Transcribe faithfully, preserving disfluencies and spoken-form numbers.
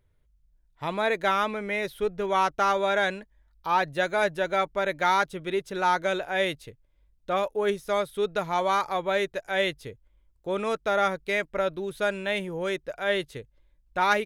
हमर गाममे शुद्ध वातावरण आ जगह जगह पर गाछ वृक्ष लागल अछि, तऽ ओहिसँ शुद्ध हवा अबैत अछि, कोनो तरहकेँ प्रदूषण नहि होइत अछि, ताहि